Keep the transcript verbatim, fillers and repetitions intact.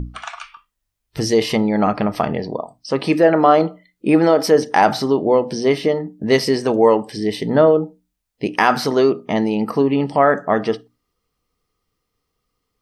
position you're not going to find as well. So keep that in mind. Even though it says absolute world position, this is the world position node. The absolute and the including part are just